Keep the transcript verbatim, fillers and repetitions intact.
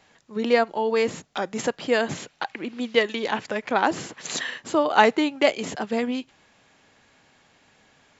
William always uh, disappears uh, immediately after class. So I think that is a very